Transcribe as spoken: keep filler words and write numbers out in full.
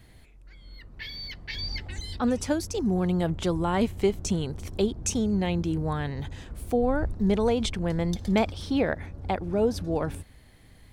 On the toasty morning of July fifteenth, eighteen ninety-one, four middle-aged women met here at Rose Wharf